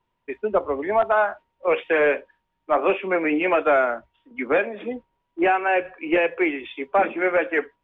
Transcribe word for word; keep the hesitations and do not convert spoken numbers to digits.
λυθούν τα προβλήματα, ώστε να δώσουμε μηνύματα στην κυβέρνηση για, να, για επίλυση. Υπάρχει βέβαια και